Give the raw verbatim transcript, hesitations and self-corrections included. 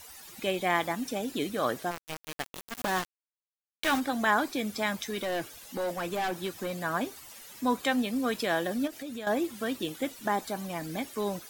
gây ra đám cháy dữ dội vào ngày mười bảy tháng ba. Trong thông báo trên trang Twitter, Bộ Ngoại giao Ukraine nói, một trong những ngôi chợ lớn nhất thế giới với diện tích ba trăm nghìn mét vuông